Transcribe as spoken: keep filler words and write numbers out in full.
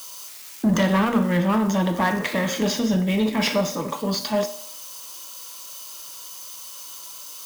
Der Llano River und seine beiden Quellflüsse sind wenig erschlossen und großteils